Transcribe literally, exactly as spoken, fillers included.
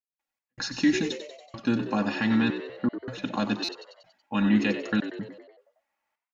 Executions were conducted by the hangmen who worked at either Tyne or Newgate Prison.